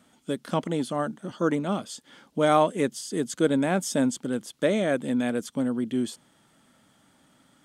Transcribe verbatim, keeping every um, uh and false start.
the companies aren't hurting us. Well, it's it's good in that sense, but it's bad in that it's going to reduce